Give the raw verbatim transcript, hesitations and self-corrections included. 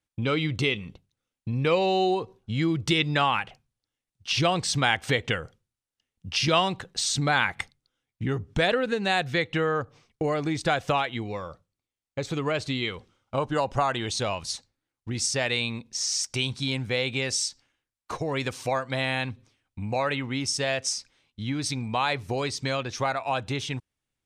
No, you didn't. No, you did not. Junk smack, Victor. Junk smack. You're better than that, Victor, or at least I thought you were. As for the rest of you, I hope you're all proud of yourselves. Resetting Stinky in Vegas, Corey the Fart Man, Marty resets, using my voicemail to try to audition